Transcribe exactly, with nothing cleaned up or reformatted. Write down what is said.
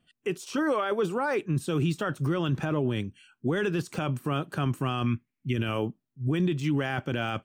it's true. I was right. And so he starts grilling Petalwing. Where did this cub from, come from? You know, when did you wrap it up?